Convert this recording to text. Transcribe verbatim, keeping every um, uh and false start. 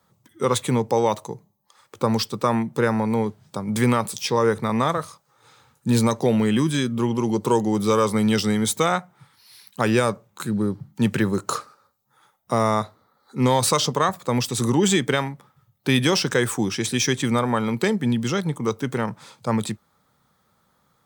раскинул палатку, потому что там прямо, ну, там двенадцать человек на нарах, незнакомые люди друг друга трогают за разные нежные места, а я как бы не привык. А, но Саша прав, потому что с Грузией прям ты идешь и кайфуешь. Если еще идти в нормальном темпе, не бежать никуда, ты прям там эти